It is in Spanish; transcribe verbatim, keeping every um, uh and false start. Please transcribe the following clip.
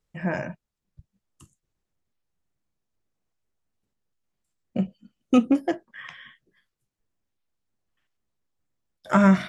Ajá. Ah,